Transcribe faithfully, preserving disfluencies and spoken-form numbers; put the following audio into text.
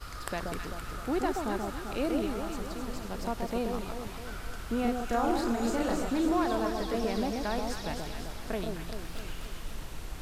eksperdid. Kuidas nad erialaselt suhtlevad saate teemaga? Nii et alustame sellest, mil moel olete teie metaekspert, Rein?